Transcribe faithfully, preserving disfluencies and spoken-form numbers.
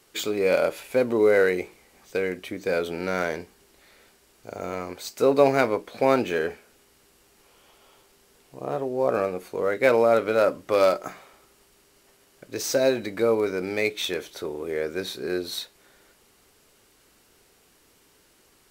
Actually, uh, February third, two thousand nine. Um, still don't have a plunger. A lot of water on the floor. I got a lot of it up, but I decided to go with a makeshift tool here. This is